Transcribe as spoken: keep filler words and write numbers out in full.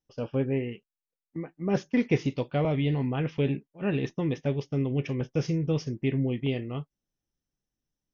O sea, fue de, ma- más que el que si tocaba bien o mal, fue el, órale, esto me está gustando mucho, me está haciendo sentir muy bien, ¿no?